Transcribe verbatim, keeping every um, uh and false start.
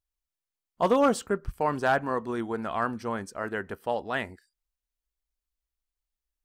Although our script performs admirably when the arm joints are their default length,